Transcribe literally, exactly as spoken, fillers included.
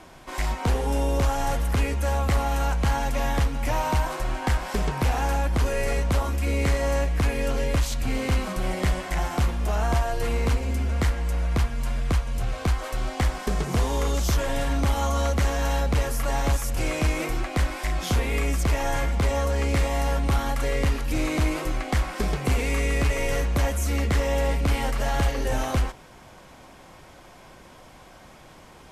У открытого огонька как бы тонкие крылышки не опали. Лучше молодо без тоски, жить как белые мотыльки и летать себе недалек.